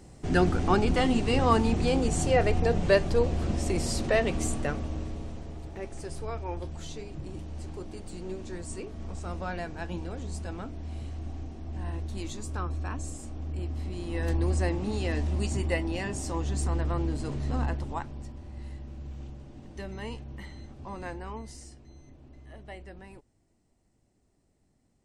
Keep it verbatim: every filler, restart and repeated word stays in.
Donc, on est arrivé, on est bien ici avec notre bateau. C'est super excitant. Avec ce soir, on va coucher du côté du New Jersey. On s'en va à la marina, justement, euh, qui est juste en face. Et puis, euh, nos amis euh, Louise et Daniel sont juste en avant de nous autres, là, à droite. Demain, on annonce... Euh, ben, demain...